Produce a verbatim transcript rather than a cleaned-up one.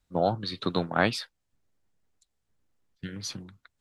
normas e tudo mais. Sim, sim.